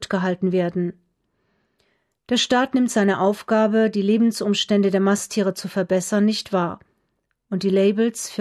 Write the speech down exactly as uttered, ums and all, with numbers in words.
gehalten werden. Der Staat nimmt seine Aufgabe, die Lebensumstände der Masttiere zu verbessern, nicht wahr, und die Labels